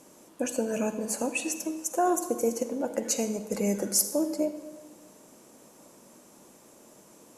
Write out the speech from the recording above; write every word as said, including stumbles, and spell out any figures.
Международное сообщество стало свидетелем окончания периода деспотии.